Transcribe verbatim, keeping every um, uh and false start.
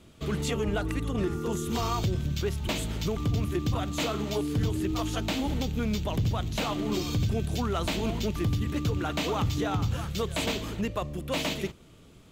On le tire une latte, fait tourner le tosmar, on vous baisse tous, donc on ne fait pas de jaloux. Influencé par chaque tour, donc ne nous parle pas de charou. On contrôle la zone, on te fait flipper comme la Guardia. Notre son n'est pas pour toi si t'es